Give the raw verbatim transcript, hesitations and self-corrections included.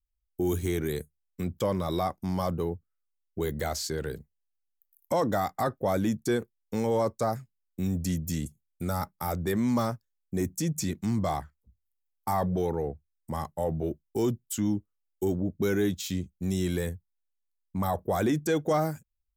ohere ntọala mmadụ wegasịrị. Ọ ga-akwalite nghọta, ndidi na adịmma n'etiti mba, agbụrụ ma ọ bụ otu okpukperechi niile, ma kwalitekwa